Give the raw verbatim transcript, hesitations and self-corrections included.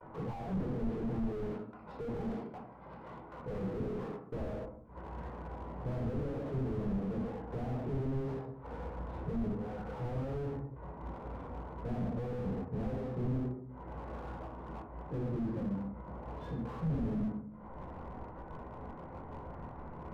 supreme